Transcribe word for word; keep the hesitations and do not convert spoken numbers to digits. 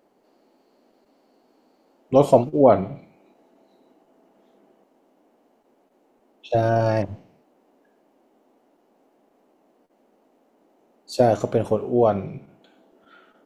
ลดความอ้วนใช่ใช่เขาเป็นคนอ้วน